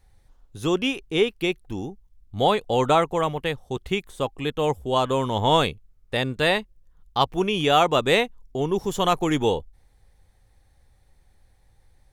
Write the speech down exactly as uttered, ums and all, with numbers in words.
যদি এই কে'কটো মই অৰ্ডাৰ কৰা মতে সঠিক চকলেটৰ সোৱাদৰ নহয় তেন্তে আপুনি ইয়াৰ বাবে অনুশোচনা কৰিব।